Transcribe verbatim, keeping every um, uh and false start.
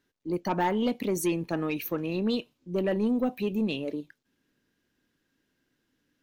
Le tabelle presentano i fonemi della lingua piedi neri.